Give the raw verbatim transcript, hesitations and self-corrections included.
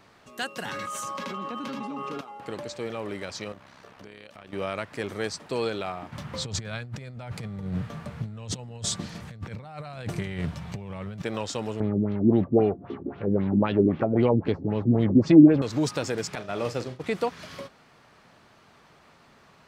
trans. Creo que estoy en la obligación de ayudar a que el resto de la sociedad entienda que no somos gente rara, de que probablemente no somos un grupo mayoritario, aunque somos muy visibles. Nos gusta ser escandalosas un poquito.